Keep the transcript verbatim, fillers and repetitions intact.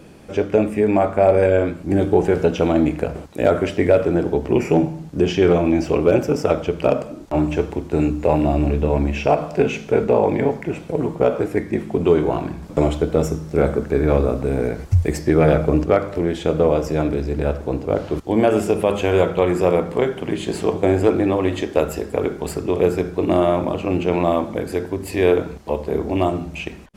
Acceptăm firma care vine cu oferta cea mai mică. Ea a câștigat Energo Plus-ul, deși era în insolvență, s-a acceptat. Am început în toamna anului două mii șaptesprezece, două mii optsprezece, au lucrat efectiv cu doi oameni. Am așteptat să treacă perioada de expirare a contractului și a doua zi am reziliat contractul. Urmează să facem reactualizarea proiectului și să organizăm din nou licitație, care poate să dureze până ajungem la execuție, poate un an și.